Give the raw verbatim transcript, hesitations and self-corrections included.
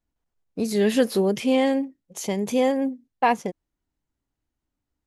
你指的是昨天、前天、大前？